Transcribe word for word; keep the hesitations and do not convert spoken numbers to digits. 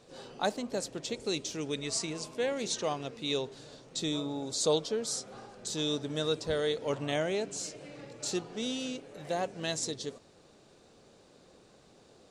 I think that's particularly true when you see his very strong appeal to soldiers, to the military ordinariates, to be that message of